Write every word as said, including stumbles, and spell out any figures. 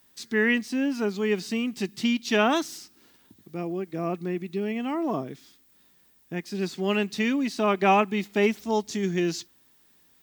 experiences, as we have seen, to teach us about what God may be doing in our life. Exodus one and two, we saw God be faithful to his